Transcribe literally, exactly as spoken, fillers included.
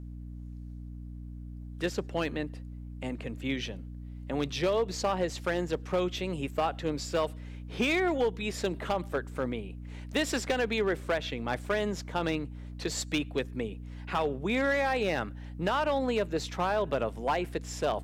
Disappointment and confusion. And when Job saw his friends approaching, he thought to himself, here will be some comfort for me. This is going to be refreshing. My friends coming to speak with me. How weary I am, not only of this trial, but of life itself.